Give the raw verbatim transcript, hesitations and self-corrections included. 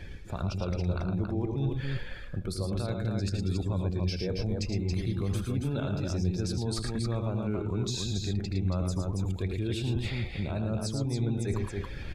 Veranstaltungen angeboten und bis Sonntag können sich die Besucher mit den Schwerpunktthemen Krieg und Frieden, Antisemitismus, Klimawandel und mit dem Thema Zukunft der Kirchen in einer zunehmend